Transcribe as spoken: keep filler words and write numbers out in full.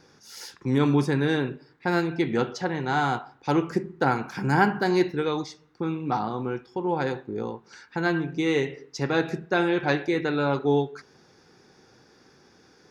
분명 모세는 하나님께 몇 차례나 바로 그 땅, 가나안 땅에 들어가고 싶은 마음을 토로하였고요. 하나님께 제발 그 땅을 밟게 해달라고